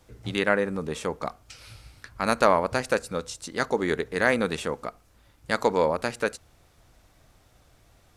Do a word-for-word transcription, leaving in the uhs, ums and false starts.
入れられるのでしょうか。あなたは私たちの父ヤコブより偉いのでしょうか。ヤコブは私たち